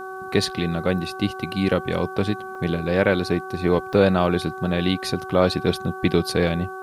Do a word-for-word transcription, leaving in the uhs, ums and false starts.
Kesklinna kandis tihti kiirabiautosid, millele järele sõites jõuab tõenäoliselt mõne liigselt klaasi tõstnud pidutsejani.